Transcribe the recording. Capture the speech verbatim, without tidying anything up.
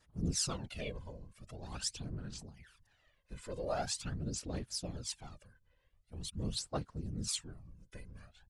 when the son came home for the last time in his life, and for the last time in his life saw his father, it was most likely in this room that they met.